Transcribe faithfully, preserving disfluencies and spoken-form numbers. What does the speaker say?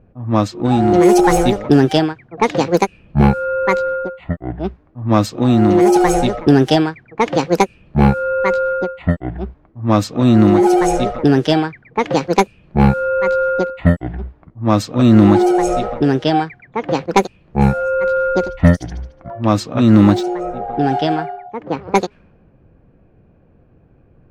Mas uy no. Naman quema. Mas uy no. Naman quema. Mas uy no. Naman quema. Mas uy no. Naman quema. Mas uy no. Naman quema.